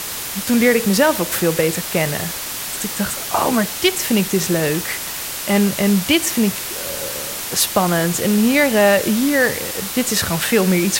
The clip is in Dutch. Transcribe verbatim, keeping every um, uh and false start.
Toen leerde ik mezelf ook veel beter kennen. Dat ik dacht, oh, maar dit vind ik dus leuk. En, en dit vind ik uh, spannend. En hier, uh, hier, dit is gewoon veel meer iets